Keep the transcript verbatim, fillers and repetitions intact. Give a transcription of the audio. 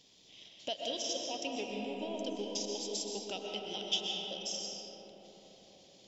But those supporting the removal of the books also spoke up in large numbers.